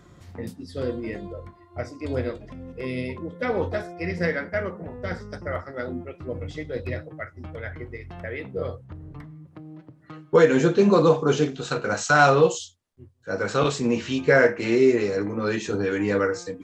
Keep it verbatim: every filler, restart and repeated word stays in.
el piso de viento. Así que bueno, eh, Gustavo, ¿estás, ¿querés adelantarnos cómo estás? ¿Estás trabajando en algún próximo proyecto que quieras compartir con la gente que te está viendo? Bueno, yo tengo dos proyectos atrasados. Atrasado significa que alguno de ellos debería haberse